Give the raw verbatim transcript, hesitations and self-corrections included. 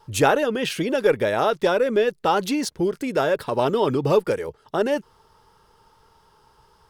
જ્યારે અમે શ્રીનગર ગયા ત્યારે મેં તાજી સ્ફૂર્તિદાયક હવાનો અનુભવ કર્યો અને